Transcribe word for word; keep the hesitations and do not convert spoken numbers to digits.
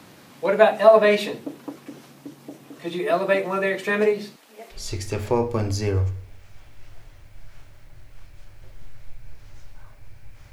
What about elevation? Could you elevate one of their extremities? sixty-four point zero.